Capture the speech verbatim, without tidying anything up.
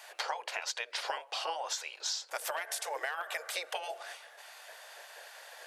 protested Trump policies. The threats to American people